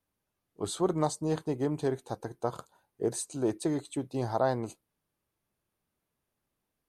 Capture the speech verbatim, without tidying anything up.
Өсвөр насныхны гэмт хэрэг татагдах эрсдэл эцэг эхчүүдийн хараа хяналт